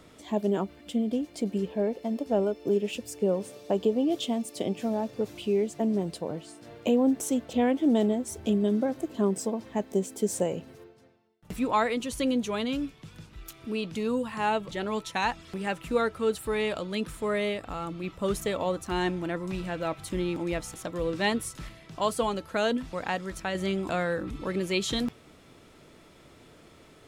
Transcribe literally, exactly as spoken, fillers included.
have an opportunity to be heard and develop leadership skills by giving a chance to interact with peers and mentors. A one C Karen Jimenez, a member of the council, had this to say. If you are interested in joining, we do have general chat. We have Q R codes for it, a link for it. Um, we post it all the time whenever we have the opportunity, when we have several events. Also on the C R U D, we're advertising our organization.